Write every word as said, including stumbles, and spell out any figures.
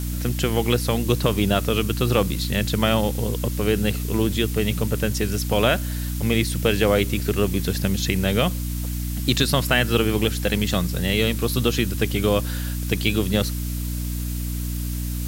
tym, czy w ogóle są gotowi na to, żeby to zrobić, nie? Czy mają odpowiednich ludzi, odpowiednie kompetencje w zespole, bo mieli super dział I T, który robił coś tam jeszcze innego i czy są w stanie to zrobić w ogóle w cztery miesiące, nie? I oni po prostu doszli do takiego, do takiego wniosku,